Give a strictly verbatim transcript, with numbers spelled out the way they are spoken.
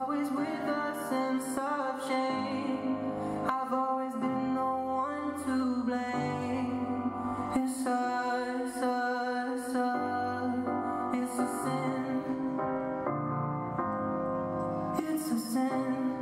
Always with a sense of shame. I've always been the one to blame. It's a, it's a, it's a, it's a sin. It's a sin.